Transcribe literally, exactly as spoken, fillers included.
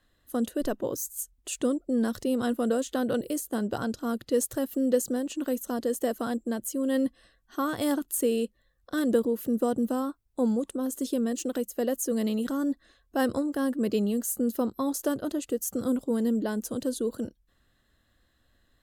von Twitter-Posts, Stunden nachdem ein von Deutschland und Estland beantragtes Treffen des Menschenrechtsrates der Vereinten Nationen H R C einberufen worden war, um mutmaßliche Menschenrechtsverletzungen in Iran beim Umgang mit den jüngsten vom Ausland unterstützten Unruhen im Land zu untersuchen.